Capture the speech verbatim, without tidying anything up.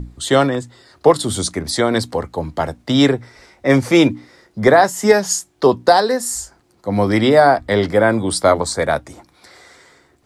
por sus suscripciones, por compartir. En fin, gracias totales, como diría el gran Gustavo Cerati.